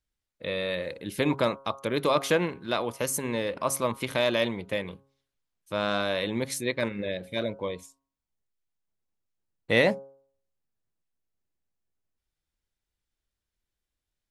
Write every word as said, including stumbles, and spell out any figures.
آه، الفيلم كان اكتريته اكشن، لا وتحس ان اصلا في خيال علمي تاني. فالميكس ده كان آه، فعلا كويس. ايه.